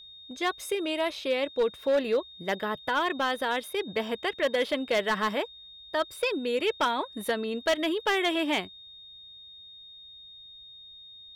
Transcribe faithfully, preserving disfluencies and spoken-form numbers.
जब से मेरा शेयर पोर्टफोलियो लगातार बाजार से बेहतर प्रदर्शन कर रहा है, तब से मेरे पाँव ज़मीन पर नहीं पड़ रहे हैं।